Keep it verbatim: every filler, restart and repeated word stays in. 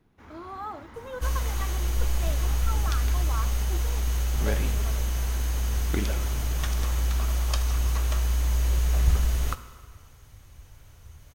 เออกูไม่รู้จะทำยังไงมันรู้สึกเด็กต้องเข้าร้านปะวะกูก็ very we love